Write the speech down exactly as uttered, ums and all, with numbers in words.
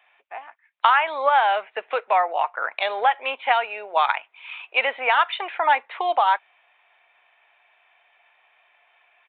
back. I love the footbar walker, and let me tell you why. It is the option for my toolbox